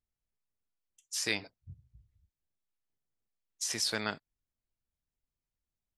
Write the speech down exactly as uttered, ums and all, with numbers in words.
Sí, sí suena.